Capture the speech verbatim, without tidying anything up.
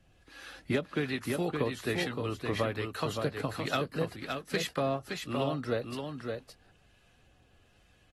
The upgraded the forecourt station will provide a Costa coffee outlet, fish bar, laundrette, laundrette